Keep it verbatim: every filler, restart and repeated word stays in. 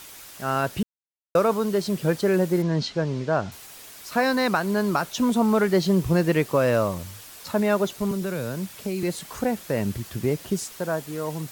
아, 비... 여러분 대신 결제를 해드리는 시간입니다. 사연에 맞는 맞춤 선물을 대신 보내드릴 거예요. 참여하고 싶은 분들은 케이비에스 쿨 에프엠 비투비의 키스 더 라디오 홈